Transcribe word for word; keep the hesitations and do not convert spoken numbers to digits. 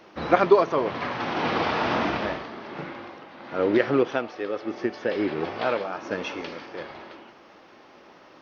رح ندوقها سوا. لو بيحملوا خمسة بس بتصير ثقيلة، أربعة أحسن شيء مرتاح.